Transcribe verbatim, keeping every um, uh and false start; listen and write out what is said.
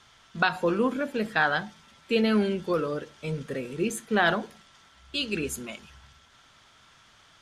Bajo luz reflejada tiene un color entre gris claro y gris medio.